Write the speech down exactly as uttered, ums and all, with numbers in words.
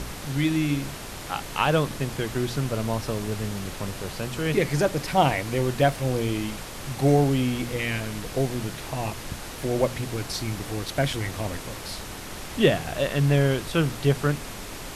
really, I, I don't think they're gruesome, but I'm also living in the twenty-first century. Yeah, because at the time, they were definitely gory and over the top for what people had seen before, especially in comic books. Yeah, and they're sort of different